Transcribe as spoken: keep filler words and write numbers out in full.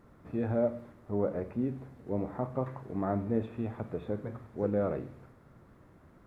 فيها هو أكيد ومحقق وما عندناش فيه حتى شك ولا ريب.